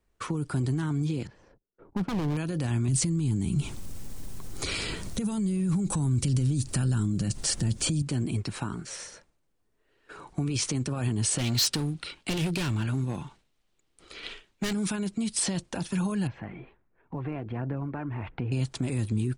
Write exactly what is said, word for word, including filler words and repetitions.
Får kunde namnges och förlorade därmed sin mening. Det var nu hon kom till det vita landet där tiden inte fanns. Hon visste inte var hennes säng stod eller hur gammal hon var. Men hon fann ett nytt sätt att förhålla sig och vädjade om barmhärtighet med ödmjuk